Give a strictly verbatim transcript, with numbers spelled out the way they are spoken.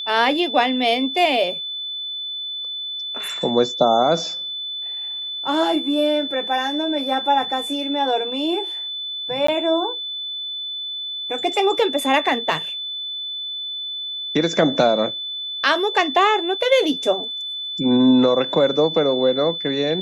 Ay, igualmente. ¿Cómo estás? Ay, bien, preparándome ya para casi irme a dormir, pero creo que tengo que empezar a cantar. ¿Quieres cantar? Amo cantar, ¿no te había dicho? No recuerdo, pero bueno, qué bien.